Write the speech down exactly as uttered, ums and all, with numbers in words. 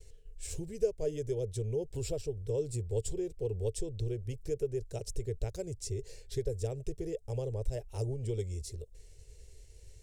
সুবিধা পাইয়ে দেওয়ার জন্য প্রশাসক দল যে বছরের পর বছর ধরে বিক্রেতাদের কাছ থেকে টাকা নিচ্ছে সেটা জানতে পেরে আমার মাথায় আগুন জ্বলে গিয়েছিল।